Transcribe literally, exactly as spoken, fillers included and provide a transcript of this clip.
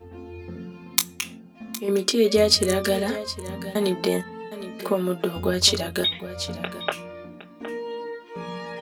Emiti egya kiragala anidde ko omuddo ogwa kiragala.